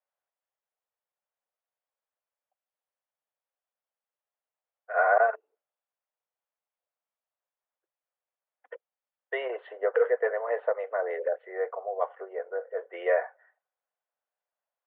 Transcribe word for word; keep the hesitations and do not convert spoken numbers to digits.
Ah, sí, sí, yo creo que tenemos esa misma vibra, así de cómo va fluyendo el día.